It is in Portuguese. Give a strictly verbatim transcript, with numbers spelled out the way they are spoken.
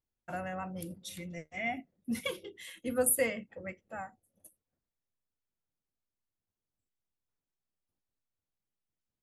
paralelamente, né? E você, como é que tá?